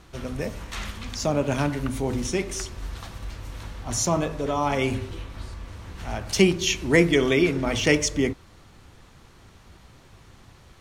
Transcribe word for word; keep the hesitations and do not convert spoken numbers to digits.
Them there. Sonnet one hundred forty-six, a sonnet that I uh, teach regularly in my Shakespeare